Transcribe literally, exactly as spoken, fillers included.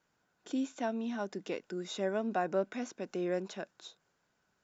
Please Tell Me How to get to Sharon Bible Presbyterian Church